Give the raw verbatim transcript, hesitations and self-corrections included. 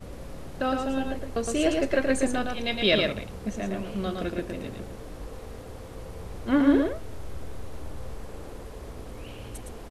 Todos son ricos. Sí, es que creo que ese no tiene pierde. Ese no, no creo que tiene. Ujú.